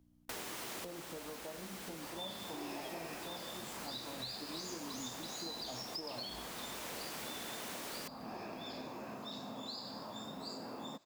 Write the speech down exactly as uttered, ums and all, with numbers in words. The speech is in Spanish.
El Ferrocarril Central comenzó entonces a construir el edificio actual.